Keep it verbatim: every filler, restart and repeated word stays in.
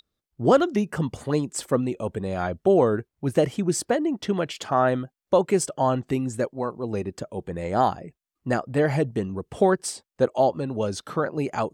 One of the complaints from the OpenAI board was that he was spending too much time focused on things that weren't related to OpenAI. Now, there had been reports that Altman was currently out